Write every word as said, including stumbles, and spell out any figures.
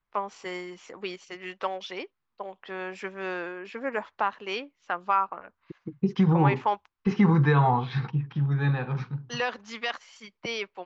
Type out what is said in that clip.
Bon, c'est, c'est- oui, c'est du danger. Donc, euh, je veux, je veux leur parler, savoir euh, Qu'est-ce qui comment ils vous, font qu'est-ce qui vous dérange? Qu'est-ce qui vous énerve? leur diversité. Pour